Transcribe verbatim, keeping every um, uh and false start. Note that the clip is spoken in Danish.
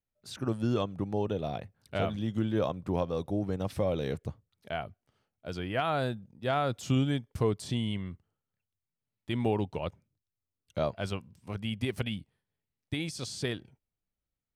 så skal du vide, om du må det eller ej. Så ja. er det ligegyldigt, om du har været gode venner før eller efter. Ja, altså jeg, jeg er tydeligt på team, det må du godt. Ja. Altså, fordi det, fordi det i sig selv